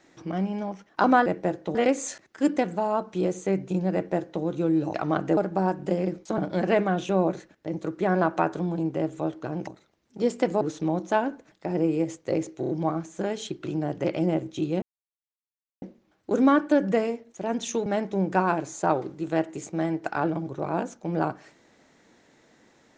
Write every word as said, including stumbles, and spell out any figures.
Rachmaninov. Am repertoriez câteva piese din repertoriul lor. Am de vorba de în re major pentru pian la patru mâini de Wolfgang. Este Wolfgang Mozart, care este spumoasă și plină de energie, urmată de Franz Schumann ungar sau divertisment à l'hongroise, cum la